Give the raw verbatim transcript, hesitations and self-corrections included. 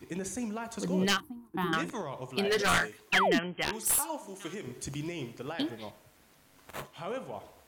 in the same light as God. Nothing found deliverer of light, in the dark, unknown depths. It was powerful for him to be named the light bringer. However,